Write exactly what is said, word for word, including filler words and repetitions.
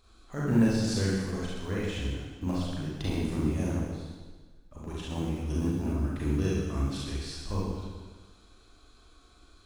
Carbon necessary for respiration must be obtained from the animals, of which only a limited number can live on the space supposed.